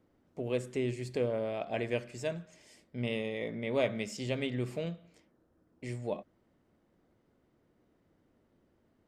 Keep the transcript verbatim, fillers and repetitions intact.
pour rester juste euh, à Leverkusen. Mais, mais ouais, mais si jamais ils le font, je vois.